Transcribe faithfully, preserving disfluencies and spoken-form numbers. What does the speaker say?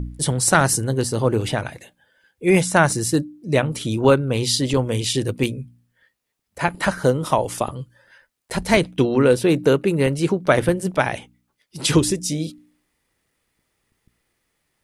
是从 SARS 那个时候留下来的，因为 SARS 是量体温没事就没事的病，它它很好防，它太毒了，所以得病人几乎百分之百九十几